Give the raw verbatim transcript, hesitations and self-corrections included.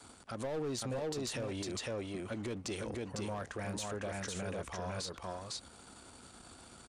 I've always I've meant always to tell you to tell you a good deal, a good deal, remarked Ransford after another pause.